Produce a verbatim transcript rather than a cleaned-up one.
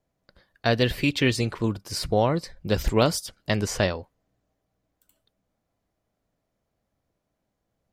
Other features include the sword, the thrust, and the sail.